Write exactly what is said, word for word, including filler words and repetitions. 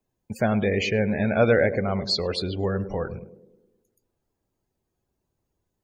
Foundation and other economic sources were important.